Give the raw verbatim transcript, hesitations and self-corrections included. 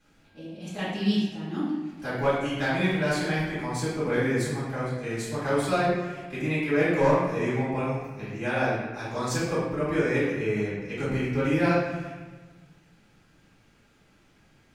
eh, extractivista, ¿no? Tal cual, y también en relación a este concepto por ahí de suma causal, que tiene que ver con, eh, bueno, ligar al, al concepto propio de eh, ecoespiritualidad.